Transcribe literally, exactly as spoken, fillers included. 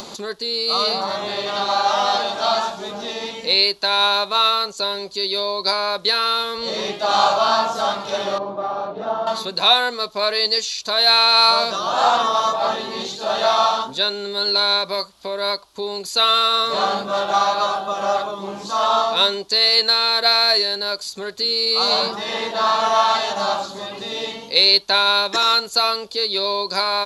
स्मृति एतावान् सांख्ययोगाभ्याम् स्वधर्म परिनिष्ठया जन्मलाभः परः पुंसाम् अन्ते नारायणः स्मृति एतावान् सांख्ययोगा